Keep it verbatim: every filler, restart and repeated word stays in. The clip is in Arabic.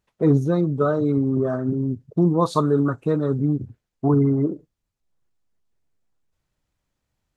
ازاي ده يعني يكون وصل للمكانة دي؟